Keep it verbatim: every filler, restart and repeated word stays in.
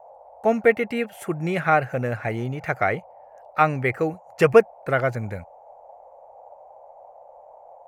Competitive सुतनि हार होनो हायैनि थाखाय आं बेखौ जोबोद रागा जोंदों!